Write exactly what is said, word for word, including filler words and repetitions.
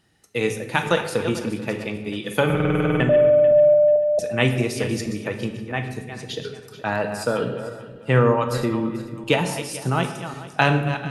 is a Catholic, so he's going to be taking the affirmative. An atheist, so he's going to be taking the negative position. Uh, so here are our two guests tonight. Um,